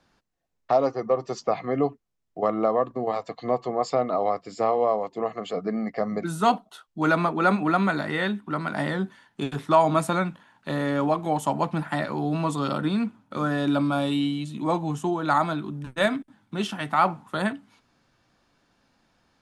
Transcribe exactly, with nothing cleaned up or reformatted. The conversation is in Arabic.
هل هتقدروا تستحملوا، ولا برضو هتقنطوا مثلا او هتزهقوا او هتقولوا احنا مش قادرين نكمل؟ بالظبط. ولما ولما ولما العيال ولما العيال يطلعوا مثلا آه، واجهوا صعوبات من حياة وهم صغيرين، آه، لما يواجهوا سوق العمل قدام مش هيتعبوا، فاهم؟